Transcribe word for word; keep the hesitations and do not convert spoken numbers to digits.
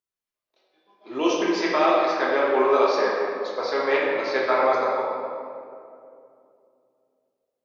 L'ús principal és canviar el color de l'acer, especialment l'acer d'armes de foc.